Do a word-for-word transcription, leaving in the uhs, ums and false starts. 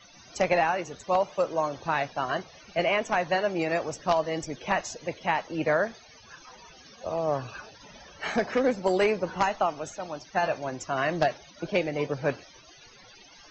Check it out. He's a twelve foot long python. An anti-venom unit was called in to catch the cat eater. Oh. Crews believe the python was someone's pet at one time, but became a neighborhood